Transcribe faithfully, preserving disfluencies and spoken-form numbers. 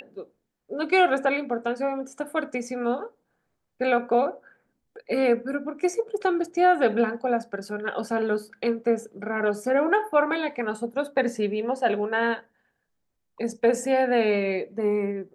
no quiero restarle importancia, obviamente está fuertísimo, qué loco. Eh, pero ¿por qué siempre están vestidas de blanco las personas? O sea, los entes raros. ¿Será una forma en la que nosotros percibimos alguna especie de, de